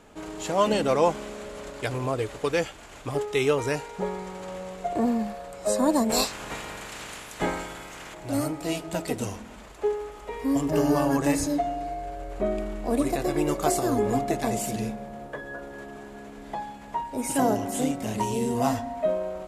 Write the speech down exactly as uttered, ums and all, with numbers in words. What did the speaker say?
しゃあねえだろ。やむまでここで待っていようぜ。うん、そうだね。なんて言ったけど本当は俺折りたたみの傘を持ってたりする。嘘をついた理由は